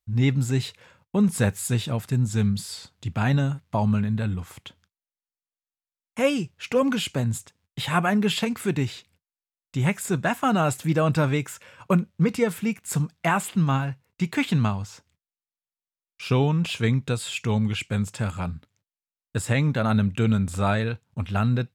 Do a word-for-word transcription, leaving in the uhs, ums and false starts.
neben sich und setzt sich auf den Sims. Die Beine baumeln in der Luft. »Hey, Sturmgespenst, ich habe ein Geschenk für dich. Die Hexe Befana ist wieder unterwegs und mit ihr fliegt zum ersten Mal die Küchenmaus.« Schon schwingt das Sturmgespenst heran. Es hängt an einem dünnen Seil und landet